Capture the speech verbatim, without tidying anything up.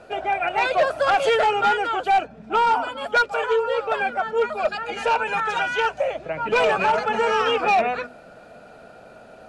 Así no lo van a escuchar. No, yo perdí un hijo en Acapulco y saben lo que se siente. Duele más perder un hijo.